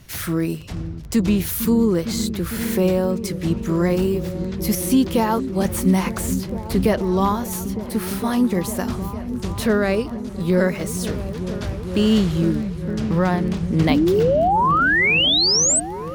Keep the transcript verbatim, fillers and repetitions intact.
Free. To be foolish, to fail, to be brave, to seek out what's next, to get lost, to find yourself, to write your history. Be you. Run Nike.